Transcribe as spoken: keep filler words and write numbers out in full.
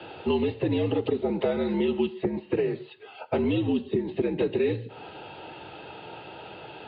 només tenia un representant en mil vuit-cents tres. En mil vuit-cents trenta-tres